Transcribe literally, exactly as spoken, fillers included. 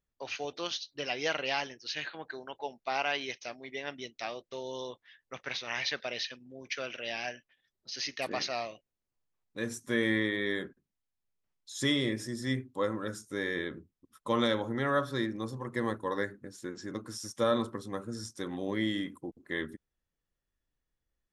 o fotos de la vida real. Entonces es como que uno compara y está muy bien ambientado todo. Los personajes se parecen mucho al real. No sé si te ha Sí. pasado. Este, sí, sí, sí, pues, este, con la de Bohemian Rhapsody, no sé por qué me acordé, este, siento que sí estaban los personajes, este, muy, como que